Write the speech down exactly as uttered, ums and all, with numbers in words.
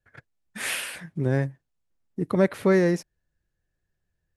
né? E como é que foi aí?